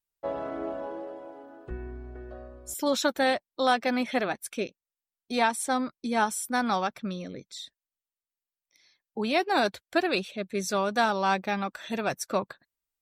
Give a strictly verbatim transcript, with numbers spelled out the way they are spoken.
Slušate Lagani hrvatski. Ja sam Jasna Novak-Milić. U jednoj od prvih epizoda Laganog hrvatskog